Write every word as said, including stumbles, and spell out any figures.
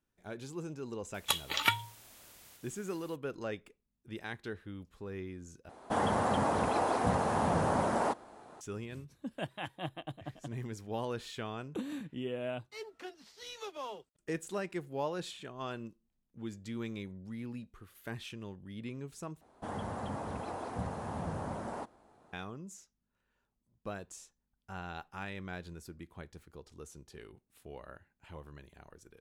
I just listened to a little section of it. This is a little bit like the actor who plays uh, Cillian. His name is Wallace Shawn. Yeah. Inconceivable! It's like if Wallace Shawn was doing a really professional reading of something. Sounds, but uh, I imagine this would be quite difficult to listen to for however many hours it is.